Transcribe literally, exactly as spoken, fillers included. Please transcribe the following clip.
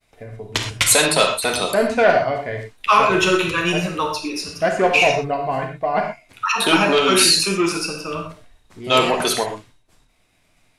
Careful. Centre, centre. Centre, okay. I'm not joking, I need him not to be a centre. That's your problem, not mine. Bye. Two blues. Two blues at centre. Yeah. No, one, this one.